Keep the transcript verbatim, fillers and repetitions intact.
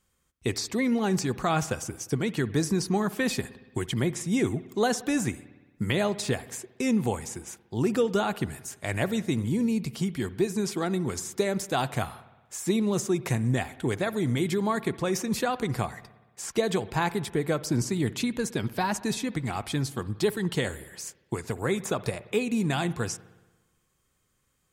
It streamlines your processes to make your business more efficient, which makes you less busy. Mail checks, invoices, legal documents, and everything you need to keep your business running with Stamps dot com. Seamlessly connect with every major marketplace and shopping cart. Schedule package pickups and see your cheapest and fastest shipping options from different carriers with rates up to eighty-nine percent.